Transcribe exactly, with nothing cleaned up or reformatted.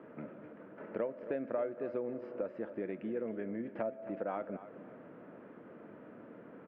Trotzdem freut es uns, dass sich die Regierung bemüht hat, die Fragen